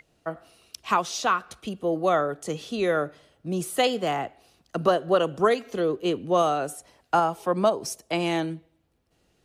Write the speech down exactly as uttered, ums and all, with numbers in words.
how shocked people were to hear me say that, but what a breakthrough it was uh, for most. And